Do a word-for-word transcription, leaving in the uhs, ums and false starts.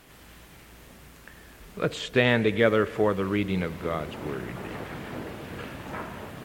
Let's stand together for the reading of God's Word.